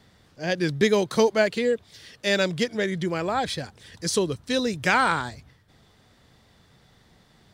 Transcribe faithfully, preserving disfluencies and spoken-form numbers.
I had this big old coat back here, and I'm getting ready to do my live shot. And so the Philly guy